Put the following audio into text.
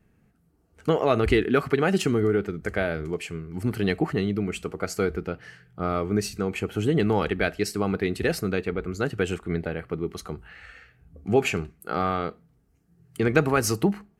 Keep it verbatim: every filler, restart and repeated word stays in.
Ну, ладно, окей, Леха понимает, о чем я говорю? Это такая, в общем, внутренняя кухня. Я не думаю, что пока стоит это э, выносить на общее обсуждение. Но, ребят, если вам это интересно, дайте об этом знать, опять же, в комментариях под выпуском. В общем, э, иногда бывает затуп,